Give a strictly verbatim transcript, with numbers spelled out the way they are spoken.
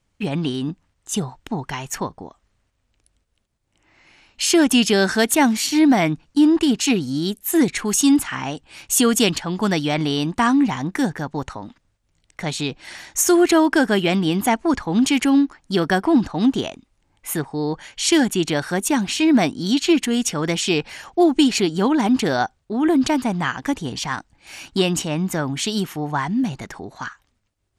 园林就不该错过。设计者和匠师们因地制宜，自出心裁，修建成功的园林当然各个不同。可是苏州各个园林在不同之中有个共同点，似乎设计者和匠师们一致追求的是，务必使游览者无论站在哪个点上，眼前总是一幅完美的图画。